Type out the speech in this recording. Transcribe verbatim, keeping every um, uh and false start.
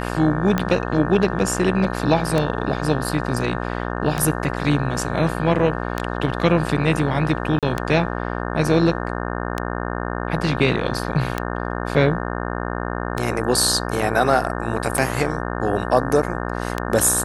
في وجود ب... وجودك بس لابنك في لحظة لحظة بسيطة، زي لحظة تكريم مثلا. أنا في مرة كنت بتكرم في النادي وعندي بطولة وبتاع، عايز أقولك محدش جالي أصلا. فاهم؟ يعني بص، يعني انا متفهم ومقدر، بس